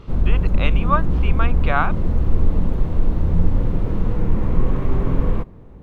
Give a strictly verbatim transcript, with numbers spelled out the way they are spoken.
Did anyone see my cab?